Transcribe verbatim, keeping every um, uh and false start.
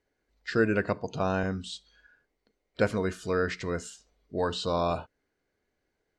Traded a couple times. Definitely flourished with Warsaw.